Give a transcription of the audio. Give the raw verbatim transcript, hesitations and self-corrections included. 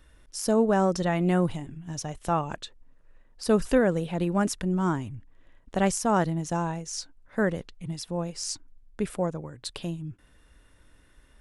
So well did I know him, as I thought, so thoroughly had he once been mine, that I saw it in his eyes, heard it in his voice, before the words came.